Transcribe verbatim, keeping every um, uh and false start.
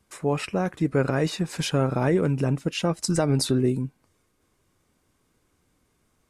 Vorschlag, die Bereiche Fischerei und Landwirtschaft zusammenzulegen.